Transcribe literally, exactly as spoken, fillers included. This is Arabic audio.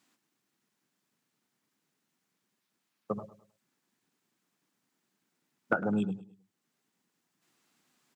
لأ جميلة.